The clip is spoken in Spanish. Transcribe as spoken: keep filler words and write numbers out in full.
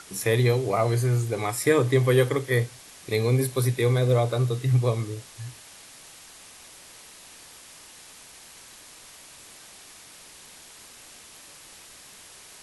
¿En serio? Wow, eso es demasiado tiempo. Yo creo que ningún dispositivo me ha durado tanto tiempo a mí.